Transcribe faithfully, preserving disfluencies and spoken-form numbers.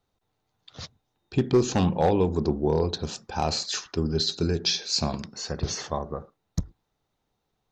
"People from all over the world have passed through this village, son," said his father.